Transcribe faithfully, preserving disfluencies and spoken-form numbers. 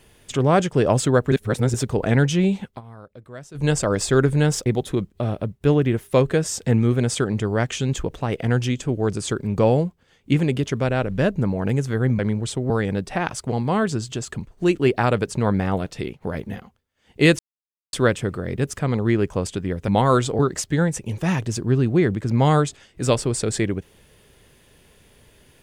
Astrologically also represents physical energy, our aggressiveness, our assertiveness, able to uh, ability to focus and move in a certain direction, to apply energy towards a certain goal. Even to get your butt out of bed in the morning is very, I mean, we're so oriented task. While Mars is just completely out of its normality right now. It's retrograde. It's coming really close to the Earth. The Mars, or experiencing, in fact, is it really weird because Mars is also associated with